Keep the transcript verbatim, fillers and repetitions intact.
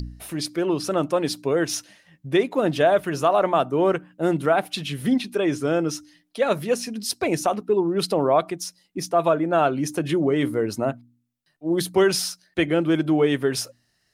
Jeffries pelo San Antonio Spurs, Daquan Jeffries, alarmador, undrafted de vinte e três anos, que havia sido dispensado pelo Houston Rockets, estava ali na lista de waivers, né? O Spurs, pegando ele do waivers,